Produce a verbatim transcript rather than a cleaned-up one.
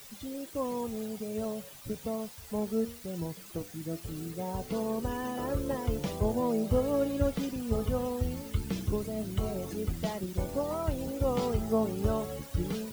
地方に逃げようふと潜っても時々が止まらない思い通りの日々をジョイン午前れいじふたりでゴインゴインゴインよ君